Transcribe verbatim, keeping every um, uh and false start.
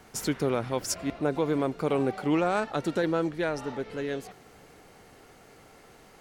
Strój to lachowski. Na głowie mam koronę króla, a tutaj mam gwiazdę betlejemską.